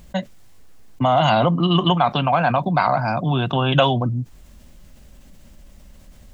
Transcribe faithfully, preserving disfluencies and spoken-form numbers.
Mà hả lúc lúc lúc nào tôi nói là nó cũng bảo là hả ui tôi đâu mà